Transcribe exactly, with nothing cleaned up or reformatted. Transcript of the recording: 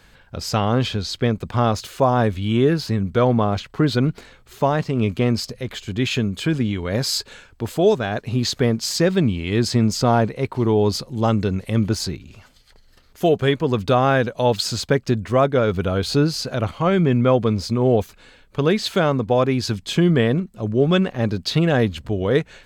Assange has spent the past five years in Belmarsh prison fighting against extradition to the U S. Before that, he spent seven years inside Ecuador's London embassy. Four people have died of suspected drug overdoses at a home in Melbourne's north. Police found the bodies of two men, a woman and a teenage boy,